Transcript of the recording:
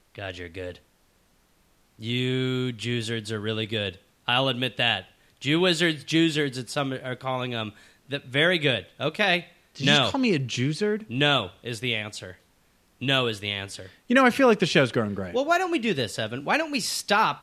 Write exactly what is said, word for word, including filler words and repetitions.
God, you're good. You Jewzards are really good. I'll admit that. Jew Wizards, Jewzards, and some are calling them. The, very good. Okay. Did no. you just call me a Jewzard? No is the answer. No is the answer. You know, I feel like the show's going great. Well, why don't we do this, Evan? Why don't we stop